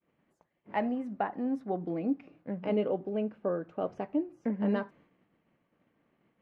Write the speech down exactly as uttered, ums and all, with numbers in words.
And these buttons will blink, mm-hmm. and it'll blink for twelve seconds. Mm-hmm. And that's